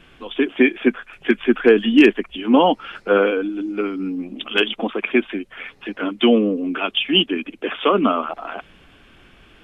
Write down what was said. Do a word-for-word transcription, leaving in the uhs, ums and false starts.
C'est, c'est, c'est, c'est, c'est très lié, effectivement. Euh, le, la vie consacrée, c'est, c'est un don gratuit des, des personnes à, à